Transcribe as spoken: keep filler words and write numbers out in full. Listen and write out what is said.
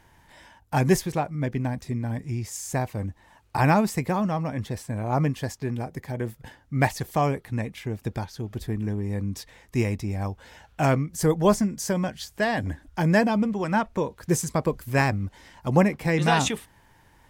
And this was like maybe nineteen ninety-seven. And I was thinking, oh, no, I'm not interested in that. I'm interested in like the kind of metaphoric nature of the battle between Louis and the A D L. Um, so it wasn't so much then. And then I remember when that book, this is my book, Them, and when it came is that out... Your,